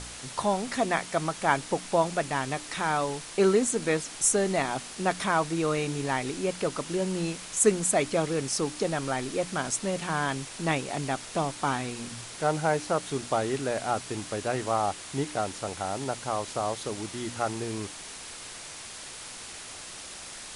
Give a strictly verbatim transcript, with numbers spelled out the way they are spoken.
ของคณะกรรมการปกป้องบรรดานักข่าว Elizabeth Sernath นักข่าว วี โอ เอ มีรายละเอียดเกี่ยวกับเรื่องนี้ซึ่งใส่เจริญสุขจะนำรายละเอียดมาเสนอทานในอันดับต่อไปการหายทราบสูญไปและอาจเป็นไปได้ว่ามีการสังหารนักข่าวสาวซาอุดีท่านหนึ่ง